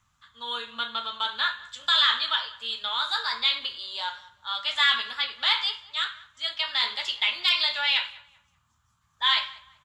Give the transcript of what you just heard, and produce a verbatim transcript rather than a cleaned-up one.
ngồi mần mần mần mần á, chúng ta làm như vậy thì nó rất là nhanh bị uh, cái da mình nó hay bị bết ý nhá. Riêng kem nền các chị đánh nhanh lên cho em. Đây,